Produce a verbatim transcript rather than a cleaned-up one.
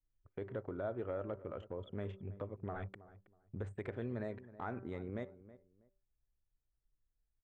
الفكرة كلها بيغير لك في الأشخاص، ماشي متفق معاك. بس كفيلم ناجح عن يعني ما